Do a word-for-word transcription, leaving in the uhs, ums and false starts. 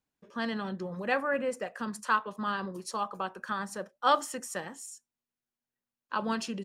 planning on doing, whatever it is that comes top of mind when we talk about the concept of success, I want you to